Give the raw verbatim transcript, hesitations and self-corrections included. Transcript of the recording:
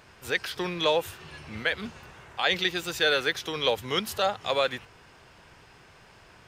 sechs Stunden Lauf Meppen. Eigentlich ist es ja der sechs Stunden Lauf Münster, aber die